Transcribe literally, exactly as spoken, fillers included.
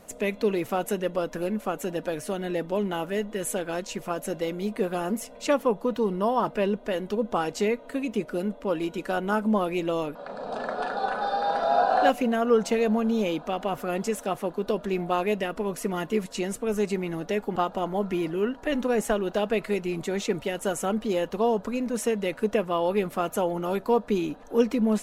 respectului față de bătrâni, față de persoanele bolnave, de săraci și față de migranți și a făcut un nou apel pentru pace, criticând politica înarmărilor. La finalul ceremoniei, Papa Francisc a făcut o plimbare de aproximativ cincisprezece minute cu Papa Mobilul pentru a-i saluta pe credincioși în piața San Pietro, oprindu-se de câteva ori în fața unor copii. Ultimul